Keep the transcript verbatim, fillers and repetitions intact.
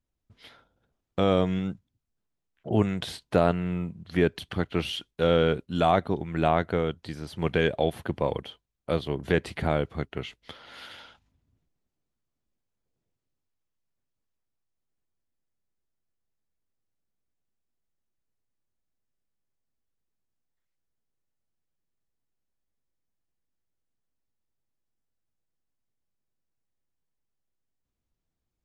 Ähm, und dann wird praktisch äh, Lage um Lage dieses Modell aufgebaut. Also vertikal praktisch.